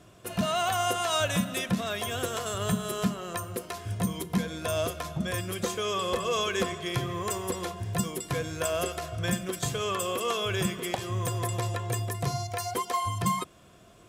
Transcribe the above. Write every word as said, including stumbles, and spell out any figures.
छोड़ गयो